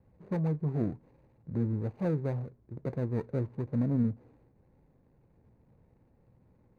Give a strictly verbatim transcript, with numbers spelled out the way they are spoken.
Kwa mwezi huu, dozi za Pfizer zipatazo elfu themanini